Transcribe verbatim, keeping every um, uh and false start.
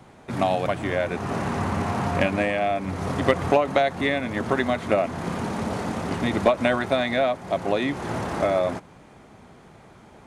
and all what you added. And then you put the plug back in and you're pretty much done. Just need to button everything up, I believe. Uh,